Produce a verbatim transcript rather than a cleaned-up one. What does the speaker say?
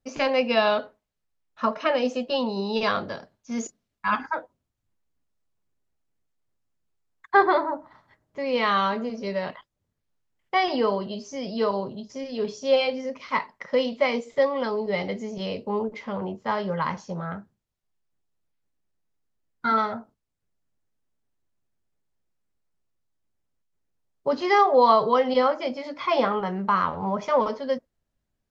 就像那个好看的一些电影一样的，就是啊，对呀，就觉得。但有也是有，就是有些就是看可以再生能源的这些工程，你知道有哪些吗？嗯，我觉得我我了解就是太阳能吧，我像我住的。